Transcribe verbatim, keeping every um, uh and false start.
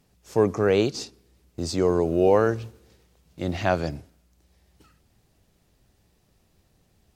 for great is your reward in heaven.